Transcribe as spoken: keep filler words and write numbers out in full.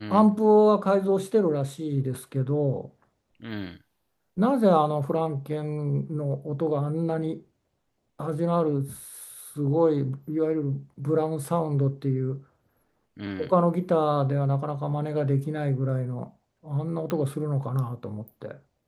アンうん、プは改造してるらしいですけど、うん。なぜあのフランケンの音があんなに味のあるすごいいわゆるブラウンサウンドっていううん。他のギターではなかなか真似ができないぐらいのあんな音がするのかなと思って。